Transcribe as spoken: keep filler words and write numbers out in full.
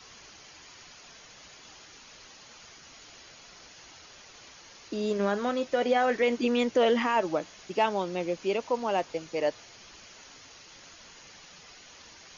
Y no han monitoreado el rendimiento del hardware, digamos, me refiero como a la temperatura.